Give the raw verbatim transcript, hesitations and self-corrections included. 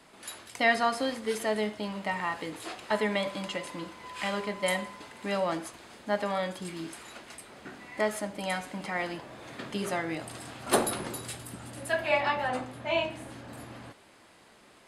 There's also this other thing that happens. Other men interest me. I look at them, real ones, not the one on T Vs. That's something else entirely. These are real. It's okay, I got it. Thanks.